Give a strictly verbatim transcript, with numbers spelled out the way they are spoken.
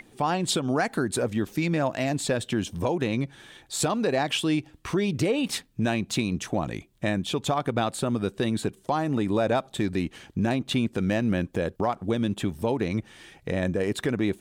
find some records of your female ancestors voting, some that actually predate nineteen twenty. And she'll talk about some of the things that finally led up to the nineteenth Amendment that brought women to voting. And uh, it's going to be a